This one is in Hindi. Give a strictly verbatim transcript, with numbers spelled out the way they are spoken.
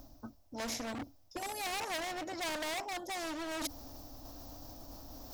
मशरूम। क्यों यार, हमें भी तो जाना है, कौन सा